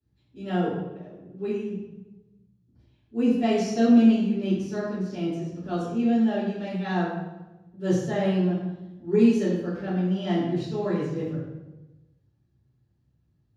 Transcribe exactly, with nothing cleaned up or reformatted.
You know, uh, we we face so many unique circumstances because even though you may have the same reason for coming in, your story is different.